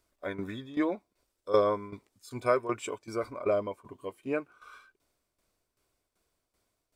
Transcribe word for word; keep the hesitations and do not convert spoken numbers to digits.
ein Video. Ähm, zum Teil wollte ich auch die Sachen alle einmal fotografieren.